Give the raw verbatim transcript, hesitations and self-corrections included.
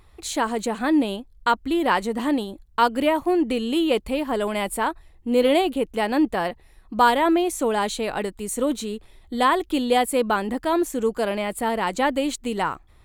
शहाजहानने आपली राजधानी आग्र्याहून दिल्ली येथे हलवण्याचा निर्णय घेतल्यानंतर, बारा मे सोळाशे अडतीस रोजी लाल किल्ल्याचे बांधकाम सुरू करण्याचा राजादेश दिला.